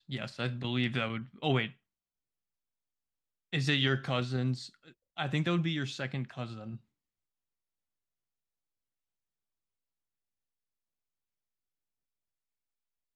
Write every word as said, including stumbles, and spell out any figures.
Yes, I believe that would. Oh wait, is it your cousin's? I think that would be your second cousin.